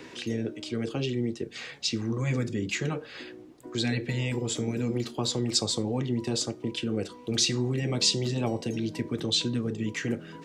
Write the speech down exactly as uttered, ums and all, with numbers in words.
kilométrage illimité. Si vous louez votre véhicule, vous allez payer grosso modo mille trois cents à mille cinq cents euros limité à cinq mille kilomètres. Donc si vous voulez maximiser la rentabilité potentielle de votre véhicule